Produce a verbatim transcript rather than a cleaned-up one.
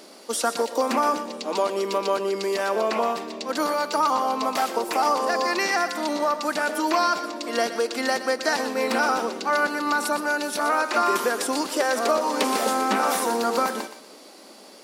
Osako koma, my money, my money, me I want more. Odurota, my back of foul. Like any to walk, put that to walk. He like me, he like me, tell me now. I run in my son, run in Sarata. They vex, who cares, go with me. Nobody.